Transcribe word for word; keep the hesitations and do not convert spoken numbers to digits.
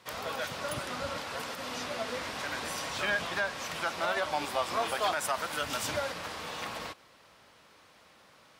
Şimdi bir de şu düzeltmeler yapmamız lazım. Buradaki mesafe düzeltmesi.